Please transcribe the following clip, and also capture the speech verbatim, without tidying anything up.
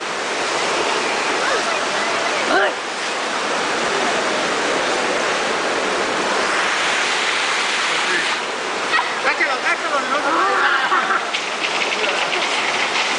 Cáchalo, cáchalo, no, no, no.